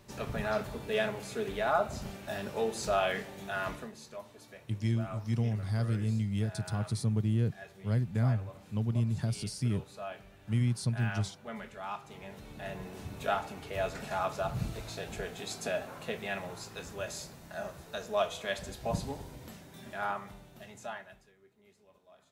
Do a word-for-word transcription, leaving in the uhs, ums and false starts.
of being able to put the animals through the yards, and also um, from a stock perspective. If you well, if you don't have it in you yet to talk to somebody yet, write it down. Nobody has to see it. Also, maybe it's something um, just when we're drafting and, and drafting cows and calves up, et cetera, just to keep the animals as less uh, as low stressed as possible. Um, and in saying that too, we can use a lot of low